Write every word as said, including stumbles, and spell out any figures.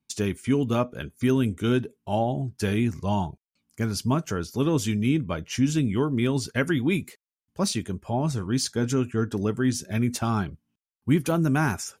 Stay fueled up and feeling good all day long. Get as much or as little as you need by choosing your meals every week. Plus, you can pause or reschedule your deliveries anytime. We've done the math.